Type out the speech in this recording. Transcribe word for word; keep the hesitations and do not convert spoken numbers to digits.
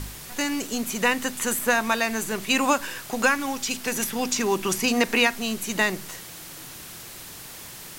Инцидентът с Малена Замфирова. Кога научихте за случилото се и неприятния инцидент?